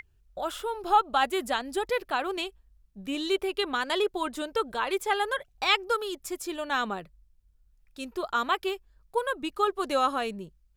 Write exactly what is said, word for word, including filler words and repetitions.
অসম্ভব বাজে যানজটের কারণে দিল্লি থেকে মানালি পর্যন্ত গাড়ি চালানোর একদমই ইচ্ছে ছিল না আমার, কিন্তু আমাকে কোনও বিকল্প দেওয়া হয়নি।